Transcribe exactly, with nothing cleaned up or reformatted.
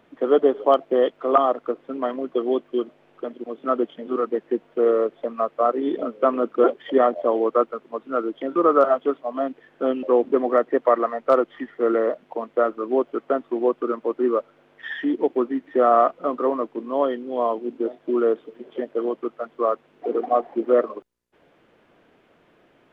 se vede foarte clar că sunt mai multe voturi pentru moțiunea de cenzură decât semnatarii. Înseamnă că și alții au votat pentru moțiunea de cenzură, dar în acest moment, într-o democrație parlamentară, cifrele contează. Voturi pentru, voturi împotrivă. Și opoziția, împreună cu noi, nu a avut destule suficiente voturi pentru a dărâma guvernul.